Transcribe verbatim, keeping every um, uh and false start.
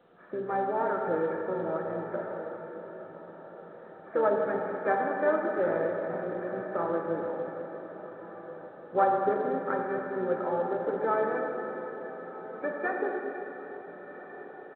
in my water page for more info. So I drink seven of those a day and eat two solid meals. Why didn't I just do with all liquid guidance? Just send it